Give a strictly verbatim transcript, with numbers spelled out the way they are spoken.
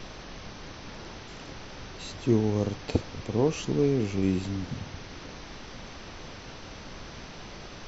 стюарт прошлая жизнь